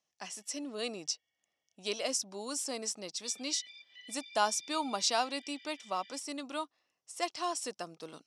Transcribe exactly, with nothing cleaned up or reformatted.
اسہ ژھیٚنۍ وٲنج ییٚلہ اسہ بوٗز سٲنس نیٚچوس نش ز تس پیوٚو مشاورتی پیٹھٕ واپس ینہٕ برٛونٛہہ سٮ۪ٹھاہ ستم تلن۔